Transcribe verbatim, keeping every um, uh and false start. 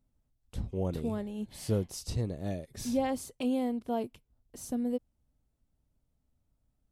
twenty. twenty. So it's ten x. Yes, and like some of the